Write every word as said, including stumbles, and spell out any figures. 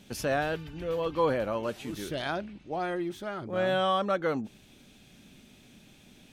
Sad? No, well, go ahead. I'll let you do sad? it. Sad? Why are you sad? Well, man? I'm not going to